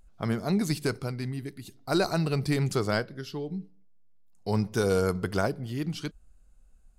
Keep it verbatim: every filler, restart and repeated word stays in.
haben im Angesicht der Pandemie wirklich alle anderen Themen zur Seite geschoben und äh, begleiten jeden Schritt